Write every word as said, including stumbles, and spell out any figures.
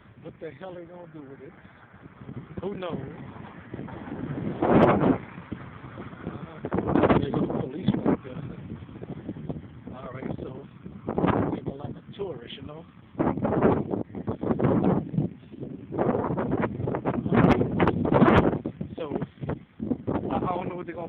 What the hell are they gonna do with it? Who knows? Uh, there's no police right there. Alright, so people like a tourist, you know. So I don't know what they're gonna